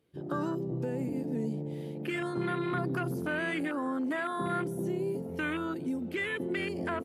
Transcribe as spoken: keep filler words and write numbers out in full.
Oh baby, giving up my ghost for you. Now I'm see through. You give me a